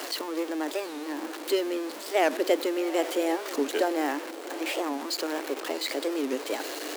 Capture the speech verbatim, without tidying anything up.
changer le matin. deux mille, peut-être deux mille vingt et un, okay. Je donne une référence, là, à peu près jusqu'à deux mille vingt et un.